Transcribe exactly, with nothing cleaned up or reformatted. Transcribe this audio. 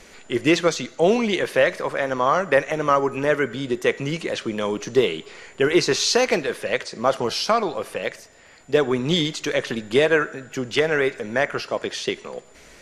If this was the only effect of N M R, then N M R would never be the technique as we know it today. There is a second effect, much more subtle effect, that we need to actually gather, to generate a macroscopic signal.